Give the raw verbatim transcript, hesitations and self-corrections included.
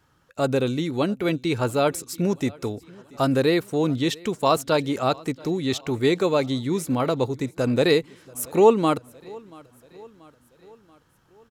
ಅದರಲ್ಲಿ one twenty hazards smooth ಇತ್ತು, ಅಂದರೆ ಫೋನ್ ಎಷ್ಟು ಫಾಸ್ಟಾಗಿ ಆಗ್ತಿತ್ತು ಎಷ್ಟು ವೇಗವಾಗಿ ಯೂಸ್ ಮಾಡಬಹುದಿತ್ತಂದರೆ ಸ್ಕ್ರೋಲ್ ಮಾಡ್